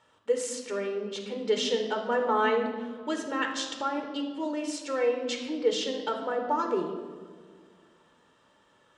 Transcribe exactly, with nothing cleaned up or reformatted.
This strange condition of my mind was matched by an equally strange condition of my body.